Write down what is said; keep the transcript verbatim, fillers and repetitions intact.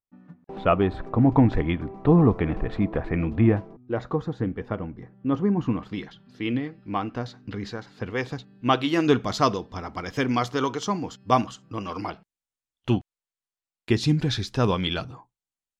¿Sabes cómo conseguir todo lo que necesitas en un día? Las cosas empezaron bien. Nos vimos unos días. Cine, mantas, risas, cervezas, maquillando el pasado para parecer más de lo que somos. Vamos, lo normal. Tú, que siempre has estado a mi lado.